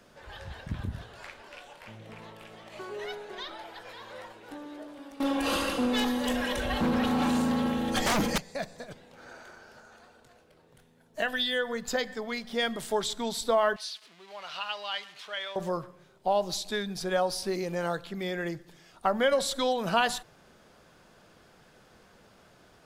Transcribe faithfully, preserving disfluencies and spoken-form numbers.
Every year we take the weekend before school starts. We want to highlight and pray over all the students at L C and in our community. Our middle school and high school